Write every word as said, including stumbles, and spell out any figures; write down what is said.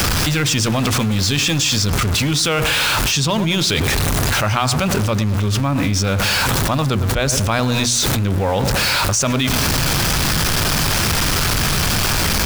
She's a wonderful musician, she's a producer, she's all music. Her husband, Vadim Gluzman, is a, one of the best violinists in the world, uh, somebody